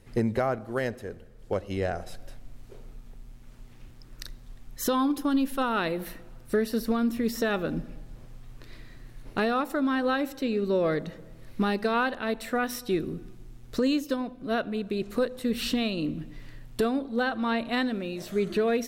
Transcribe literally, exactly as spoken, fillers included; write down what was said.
And God granted what he asked. Psalm twenty-five, verses one through seven. I offer my life to you, Lord. My God, I trust you. Please don't let me be put to shame. Don't let my enemies rejoice